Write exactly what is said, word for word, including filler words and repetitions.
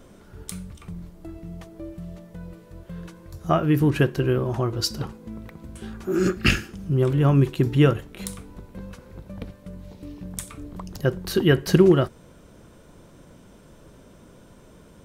Ja, vi fortsätter att harvesta. Jag vill ha mycket björk. Jag, jag tror att